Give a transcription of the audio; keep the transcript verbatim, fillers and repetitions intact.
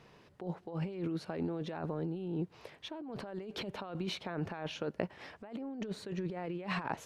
بحبوحه روزهای نوجوانی، شاید مطالعه کتابیش کمتر شده، ولی اون جستجوگریه هست.